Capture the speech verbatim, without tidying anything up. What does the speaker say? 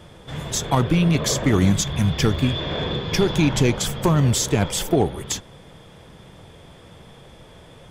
are being experienced in Turkey, Turkey takes firm steps forwards